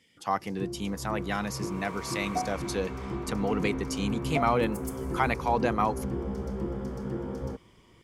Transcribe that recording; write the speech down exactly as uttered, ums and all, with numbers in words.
talking to the team. It's not like Giannis is never saying stuff to to motivate the team. He came out and kind of called them out.